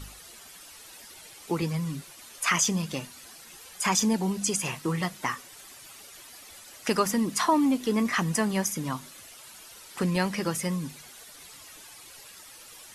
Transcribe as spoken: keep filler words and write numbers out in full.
우리는 자신에게, 자신의 몸짓에 놀랐다. 그것은 처음 느끼는 감정이었으며 분명 그것은